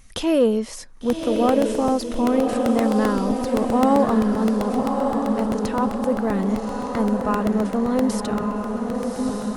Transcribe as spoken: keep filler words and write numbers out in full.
Caves, with the waterfalls pouring from their mouths, were all on one level, at the top of the granite and the bottom of the limestone.